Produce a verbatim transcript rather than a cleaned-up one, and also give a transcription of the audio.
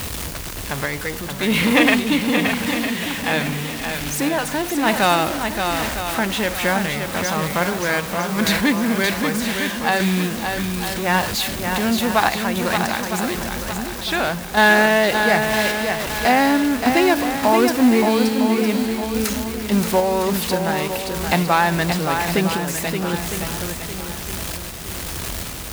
I'm very grateful to be here. um, um, so yeah, it's kind of been like a like a friendship journey. That sounds very weird, but I'm doing a weird voice. Um, um, yeah, do you want to talk about how you got into activism? Sure. Uh, yeah. Um, I think I've always been really involved in like environmental like thinking.